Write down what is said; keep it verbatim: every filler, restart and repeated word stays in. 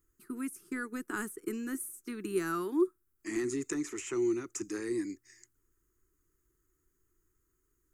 who is here with us in the studio. Angie, thanks for showing up today and